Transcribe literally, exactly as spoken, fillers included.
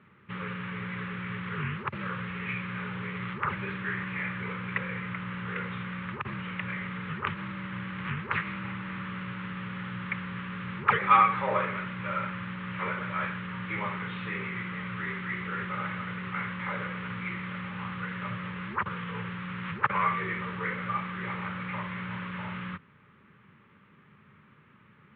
I'll call him and uh, tell him that I, he wanted to see me between three and three thirty, but I'm going to be kind of tied up in a meeting that will not break up until four, so I'll give him a ring about three. I'll have to talk to him on the phone.